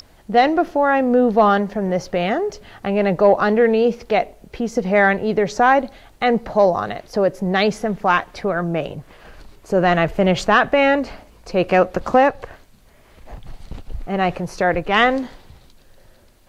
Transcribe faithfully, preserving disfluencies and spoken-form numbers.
Then before I move on from this band, I'm going to go underneath, get a piece of hair on either side, and pull on it so it's nice and flat to our mane. So then I finish that band, take out the clip, and I can start again,